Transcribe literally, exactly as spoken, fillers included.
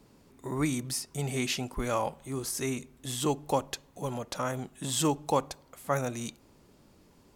Ribs in Haitian Creole, you'll say zo côte one more time, zo côte finally.